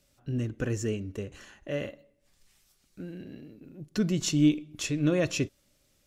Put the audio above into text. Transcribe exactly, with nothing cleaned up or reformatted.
nel presente. Eh, mm, tu dici, ci- noi accettiamo